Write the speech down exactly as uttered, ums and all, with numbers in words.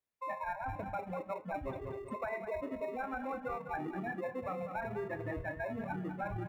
Sekarang tempat mojok bagus supaya dia itu tidak nyaman mojok, akhirnya dia itu bangun pagi dan dari kayu ambil baju